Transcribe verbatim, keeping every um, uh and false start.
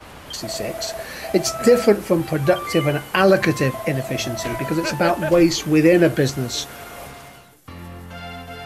sixty-six. It's different from productive and allocative inefficiency because it's about waste within a business